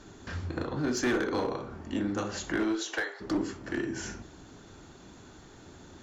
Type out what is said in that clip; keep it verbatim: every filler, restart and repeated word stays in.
I want to say like oh industrial strength toothpaste